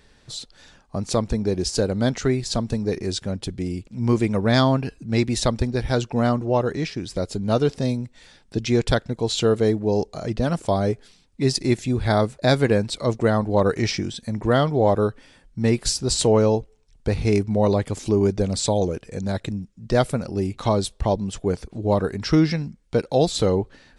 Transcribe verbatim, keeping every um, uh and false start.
on something that is sedimentary, something that is going to be moving around, maybe something that has groundwater issues. That's another thing the geotechnical survey will identify, is if you have evidence of groundwater issues. And groundwater makes the soil behave more like a fluid than a solid, and that can definitely cause problems with water intrusion, but also